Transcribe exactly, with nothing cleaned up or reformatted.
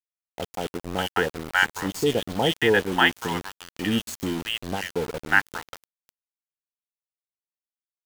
by the macroevolution. So we say that microevolution leads to macroevolution.